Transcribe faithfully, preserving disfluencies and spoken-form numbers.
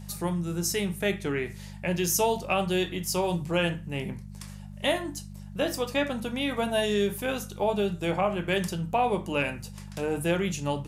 from the same factory and is sold under its own brand name. And that's what happened to me when I first ordered the Harley Benton power plant, uh, the original